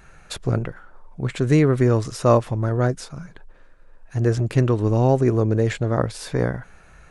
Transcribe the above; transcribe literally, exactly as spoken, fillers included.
Splendor, which to thee reveals itself on my right side, and is enkindled with all the illumination of our sphere,